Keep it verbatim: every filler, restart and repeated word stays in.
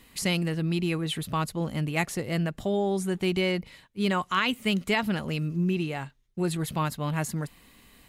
saying that the media was responsible and the exit and the polls that they did. You know, I think definitely media was responsible and has some